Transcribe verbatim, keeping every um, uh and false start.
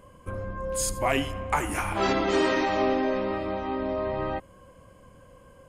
Zwei Eier.